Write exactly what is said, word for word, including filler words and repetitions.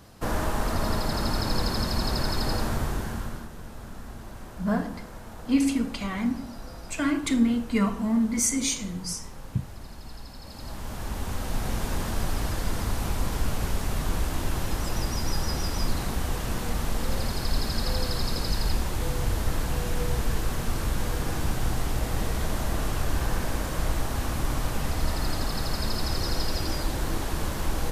But if you can, try to make your own decisions.